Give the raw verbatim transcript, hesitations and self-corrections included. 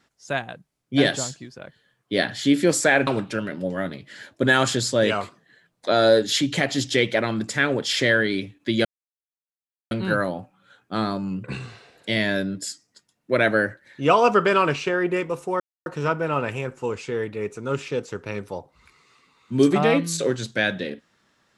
sad. Yes. John Cusack. Yeah, she feels sad with Dermot Mulroney, but now it's just like yeah. uh, she catches Jake out on the town with Sherry, the young, young mm. girl, um, and whatever. Y'all ever been on a Sherry date before? Because I've been on a handful of Sherry dates, and those shits are painful. Movie um, dates or just bad date?